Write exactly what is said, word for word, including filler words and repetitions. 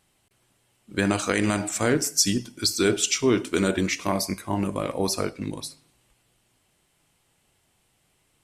Wer nach Rheinland-Pfalz zieht, ist selbst schuld, wenn er den Straßenkarneval aushalten muss.